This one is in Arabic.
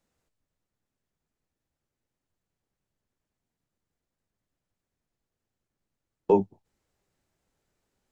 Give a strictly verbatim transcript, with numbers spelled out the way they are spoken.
أوه.